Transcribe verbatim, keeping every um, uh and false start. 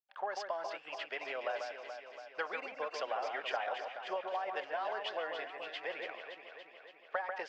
Corresponds to each video lesson. The reading books allow your child to apply the knowledge learned in each video. Practice